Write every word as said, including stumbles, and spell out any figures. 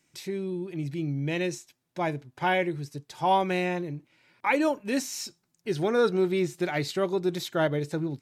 to, and he's being menaced by the proprietor, who's the tall man. And I don't, this is one of those movies that I struggle to describe. I just tell people,